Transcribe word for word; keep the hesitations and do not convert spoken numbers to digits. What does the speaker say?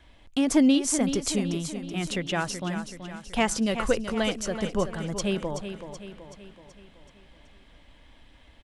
"Aunt Anise sent it to me," answered Jocelyn, casting a quick glance at the book on the table.